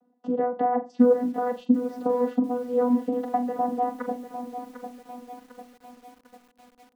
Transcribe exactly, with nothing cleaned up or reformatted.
Die Dazu im Deutschen Historischen Museum fehlt eine